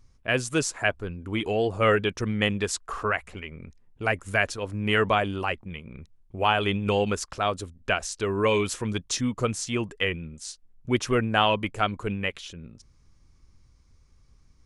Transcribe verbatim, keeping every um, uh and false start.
As this happened, we all heard a tremendous crackling, like that of nearby lightning, while enormous clouds of dust arose from the two concealed ends, which were now become connections.